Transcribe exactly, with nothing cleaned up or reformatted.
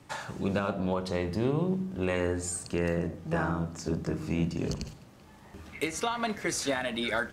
Without much ado, let's get down to the video. Islam and Christianity are